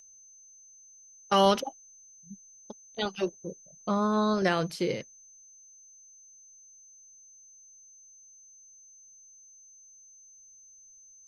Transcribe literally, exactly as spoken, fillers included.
哦，这样就可以了哦，了解。